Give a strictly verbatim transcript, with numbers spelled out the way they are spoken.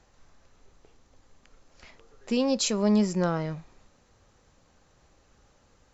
ты ничего не знаю